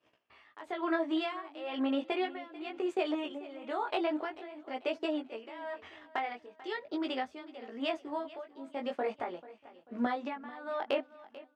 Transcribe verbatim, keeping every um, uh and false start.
Hace algunos días, el Ministerio del Medio Ambiente aceleró el encuentro de estrategias integradas para la gestión y mitigación del riesgo por incendios forestales, mal llamado E